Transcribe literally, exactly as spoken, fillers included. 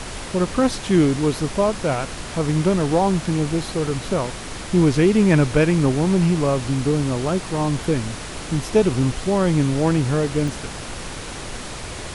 What oppressed Jude was the thought that, having done a wrong thing of this sort himself, he was aiding and abetting the woman he loved in doing a like wrong thing, instead of imploring and warning her against it.